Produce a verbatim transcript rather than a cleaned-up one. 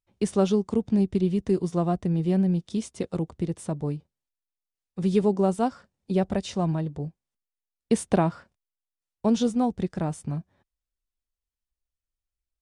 и сложил крупные перевитые узловатыми венами кисти рук перед собой. В его глазах я прочла мольбу и страх. Он же знал прекрасно,